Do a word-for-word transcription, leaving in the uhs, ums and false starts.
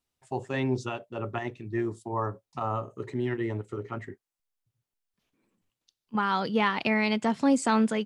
things that, that a bank can do for uh, the community and for the country. Wow. Yeah, Aaron, it definitely sounds like